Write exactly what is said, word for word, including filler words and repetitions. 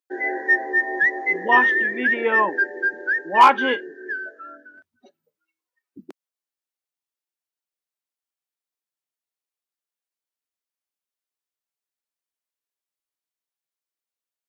Watch the video. Watch it.